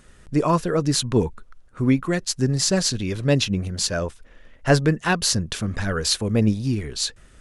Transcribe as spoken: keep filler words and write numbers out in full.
The author of this book, who regrets the necessity of mentioning himself, has been absent from Paris for many years.